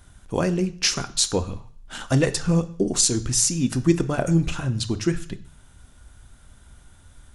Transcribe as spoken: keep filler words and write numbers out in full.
though I laid traps for her. I let her also perceive whither my own plans were drifting.